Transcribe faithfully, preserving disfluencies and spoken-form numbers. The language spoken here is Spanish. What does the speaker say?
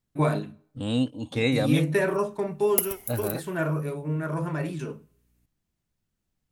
cual. Mm, ok, a Y mí. este arroz con pollo Ajá. es un arroz, un arroz amarillo.